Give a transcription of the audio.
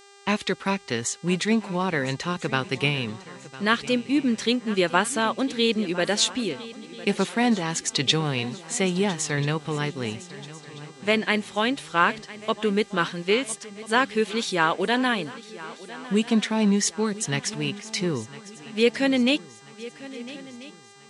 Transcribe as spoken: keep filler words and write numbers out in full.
After practice, we drink water and talk about the game. Nach dem Üben trinken wir Wasser und reden über das Spiel. If a friend asks to join, say yes or no politely. Wenn ein Freund fragt, ob du mitmachen willst, sag höflich ja oder nein. We can try new sports next week, too. Wir können nächste